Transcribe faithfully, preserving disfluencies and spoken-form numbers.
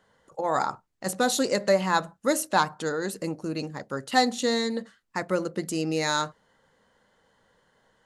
aura, especially if they have risk factors, including hypertension, hyperlipidemia,